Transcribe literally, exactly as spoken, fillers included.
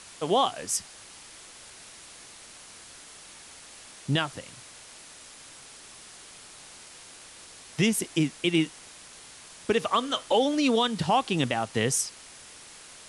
It was. Nothing. This is, it is, but if I'm the only one talking about this,